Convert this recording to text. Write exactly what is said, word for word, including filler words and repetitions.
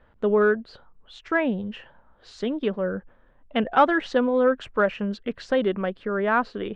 The words strange, singular, and other similar expressions excited my curiosity.